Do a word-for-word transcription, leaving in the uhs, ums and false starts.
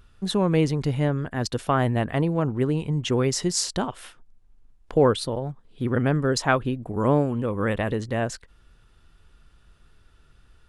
So amazing to him as to find that anyone really enjoys his stuff. Poor soul, he remembers how he groaned over it at his desk.